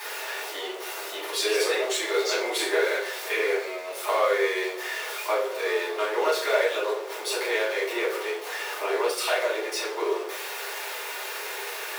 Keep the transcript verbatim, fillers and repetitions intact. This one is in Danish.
i, i processen. Tre musikere. Tre musikere, ja. Øhm, og øh, og øh, når Jonas gør et eller andet, så kan jeg reagere på det. Og når Jonas trækker lidt i tempoet,